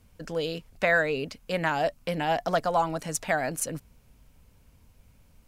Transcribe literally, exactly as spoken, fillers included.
buried in a in a like along with his parents and